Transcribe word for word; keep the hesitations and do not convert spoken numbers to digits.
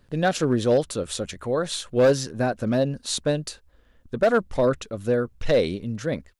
The natural result of such a course was that the men spent the better part of their pay in drink.